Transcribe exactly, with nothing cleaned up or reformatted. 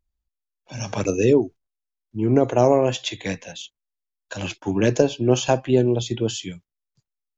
Però per Déu, ni una paraula a les xiquetes, que les pobretes no sàpien la situació.